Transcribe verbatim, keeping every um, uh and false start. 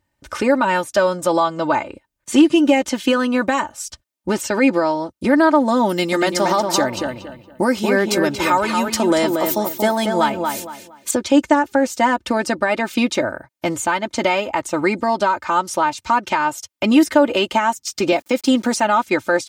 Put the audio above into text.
clear milestones along the way so you can get to feeling your best. With Cerebral, you're not alone in your, in mental, your health, mental health journey. journey. We're here, We're here to, empower to empower you to live, live a fulfilling, fulfilling life. life. So take that first step towards a brighter future and sign up today at Cerebral.com slash podcast and use code ACAST to get fifteen percent off your first